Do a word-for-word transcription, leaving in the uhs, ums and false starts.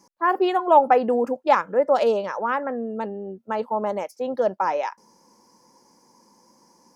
ถ้าพี่ต้องลงไปดูทุกอย่างด้วยตัวเองอะ ว่านมัน มัน micro managing เกินไปอะ